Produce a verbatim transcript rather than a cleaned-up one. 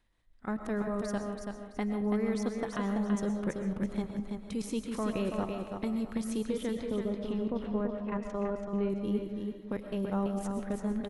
Arthur rose up, and the warriors of the islands of Britain with him, to seek for Eadal, and he proceeded until they came before the castle of Luby, where Eadal was imprisoned.